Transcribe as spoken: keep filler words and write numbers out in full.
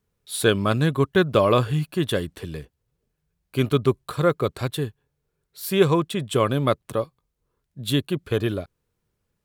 ସେମାନେ ଗୋଟେ ଦଳ ହେଇକି ଯାଇଥିଲେ, କିନ୍ତୁ ଦୁଃଖର କଥା ଯେ ସିଏ ହଉଚି ଜଣେ ମାତ୍ର ଯିଏକି ଫେରିଲା ।